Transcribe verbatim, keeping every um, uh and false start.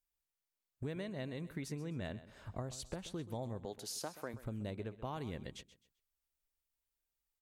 Women, and increasingly men, are especially vulnerable to suffering from negative body image.